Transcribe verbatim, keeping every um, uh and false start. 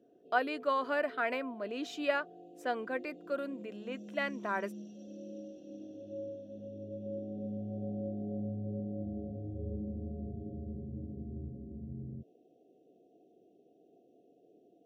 अली गौहर हाणें मिलिशिया संघटीत करून दिल्लींतल्यान धाड